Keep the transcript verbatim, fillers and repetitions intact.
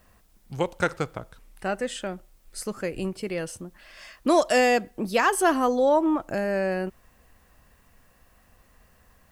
Вот как-то так. Та ти що? Слухай, інтересно. Ну, е, я загалом... Е...